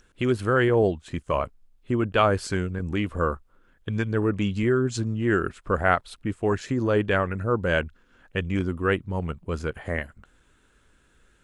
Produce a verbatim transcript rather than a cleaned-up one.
He was very old, she thought. He would die soon and leave her, and then there would be years and years, perhaps, before she lay down in her bed and knew the great moment was at hand.